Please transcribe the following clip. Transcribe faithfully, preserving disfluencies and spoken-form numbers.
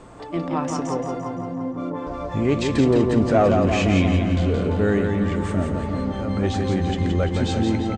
Impossible. The H two O two thousand machine is uh, very user-friendly. Uh, basically just electricity.